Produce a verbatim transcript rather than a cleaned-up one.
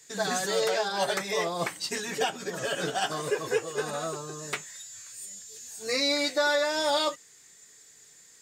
నీ దయా